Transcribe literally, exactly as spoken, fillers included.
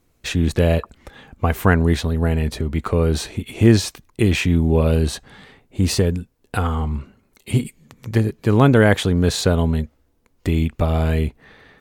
issues that my friend recently ran into, because he, his issue was, he said um, he the, the lender actually missed settlement date by